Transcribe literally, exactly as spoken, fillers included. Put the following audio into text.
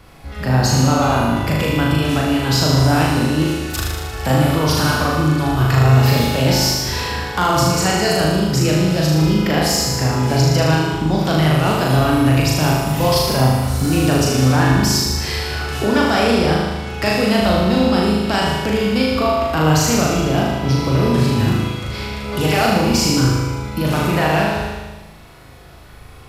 que semblava que aquest matí em venien a saludar i a mi tenir-los tan a prop no m'acaba de fer pes. Els missatges d'amics i amigues boniques que em desitjaven molta merda al capdavant d'aquesta vostra nit dels ignorants. Una paella que ha cuinat el meu marit per primer cop a la seva vida, us ho podeu imaginar? I ha quedat boníssima. I a partir d'ara